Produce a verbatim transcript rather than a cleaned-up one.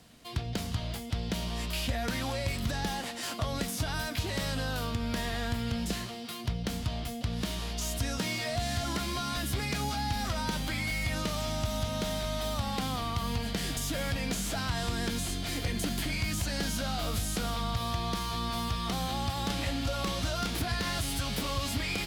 Carry weight that only time can amend. Still the air reminds me where I belong, turning silence into pieces of song. And though the past still pulls me